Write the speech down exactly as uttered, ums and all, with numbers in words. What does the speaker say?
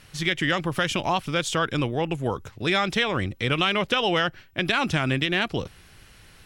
to get your young professional off to that start in the world of work. Leon Tailoring, eight oh nine North Delaware and downtown Indianapolis.